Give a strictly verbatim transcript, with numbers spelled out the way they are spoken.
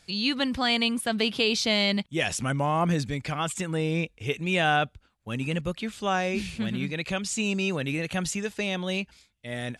you've been planning some vacation. Yes, my mom has been constantly hitting me up. When are you going to book your flight? When are you going to come see me? When are you going to come see the family? And